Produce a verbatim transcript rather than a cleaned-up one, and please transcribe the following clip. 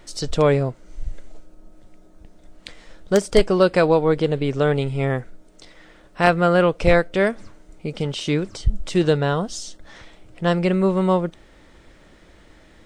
tutorial. Let's take a look at what we're going to be learning here. I have my little character. He can shoot to the mouse, and I'm going to move him over.